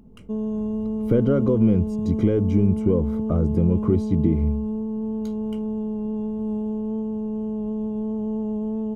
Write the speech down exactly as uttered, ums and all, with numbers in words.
Federal government declared June twelfth as Democracy Day.